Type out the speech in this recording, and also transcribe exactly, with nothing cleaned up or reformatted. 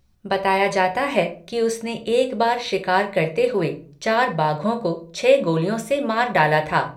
बताया जाता है कि उसने एक बार शिकार करते हुए चार बाघों को छह गोलियों से मार डाला था।